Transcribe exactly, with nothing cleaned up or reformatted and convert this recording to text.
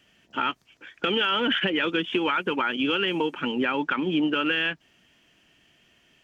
嚇，咁樣有句笑話就話，如果你冇朋友感染咗咧。